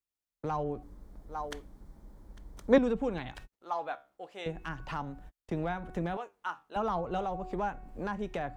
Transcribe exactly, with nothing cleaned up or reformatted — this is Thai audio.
เราเราไม่รู้จะพูดไงอ่ะเราแบบโอเคอ่ะทำถึงแม้ถึงแม้ว่าอ่ะแล้วเราแล้วเราก็คิดว่าหน้าที่แก